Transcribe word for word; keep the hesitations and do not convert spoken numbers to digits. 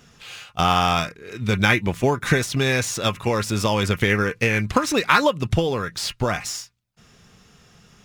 Uh, The Night Before Christmas, of course, is always a favorite. And personally, I love the Polar Express.